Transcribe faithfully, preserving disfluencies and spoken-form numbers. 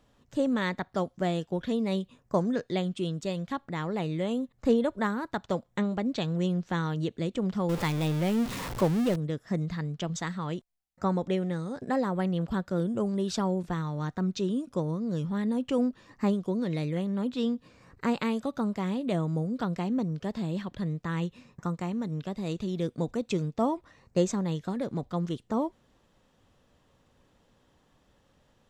Khi mà tập tục về cuộc thi này cũng được lan truyền trên khắp đảo Đài Loan, thì lúc đó tập tục ăn bánh trạng nguyên vào dịp lễ Trung thu tại Đài Loan cũng dần được hình thành trong xã hội. Còn một điều nữa, đó là quan niệm khoa cử luôn đi sâu vào tâm trí của người Hoa nói chung hay của người Đài Loan nói riêng. Ai ai có con cái đều muốn con cái mình có thể học thành tài, con cái mình có thể thi được một cái trường tốt để sau này có được một công việc tốt.